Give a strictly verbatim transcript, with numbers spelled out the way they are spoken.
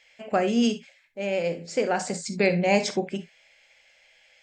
aí, é, sei lá se é cibernético, que